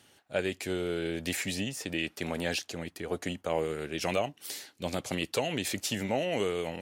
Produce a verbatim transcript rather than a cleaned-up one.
avec euh, des fusils. C'est des témoignages qui ont été recueillis par euh, les gendarmes dans un premier temps. Mais effectivement, euh,